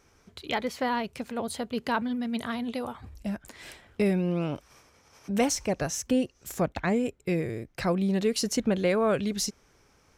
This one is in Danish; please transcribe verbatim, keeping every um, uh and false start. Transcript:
jeg desværre ikke kan få lov til at blive gammel med min egen lever. Ja. Øhm, hvad skal der ske for dig, øh, Caroline? Det er jo ikke så tit, man laver lige præcis